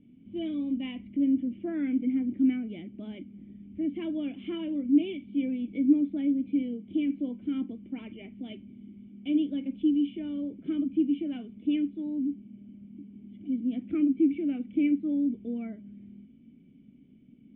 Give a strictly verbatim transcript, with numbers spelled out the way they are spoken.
film that's been confirmed and hasn't come out yet, but for this How, How I Would Have Made It series is most likely to cancel comic book projects, like any, like a T V show, comic book T V show that was canceled, excuse me, a comic book T V show that was canceled, or